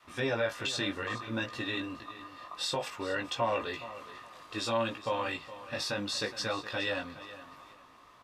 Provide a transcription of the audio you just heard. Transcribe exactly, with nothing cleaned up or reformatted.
V L F receiver implemented in software entirely, designed by S M six L K M.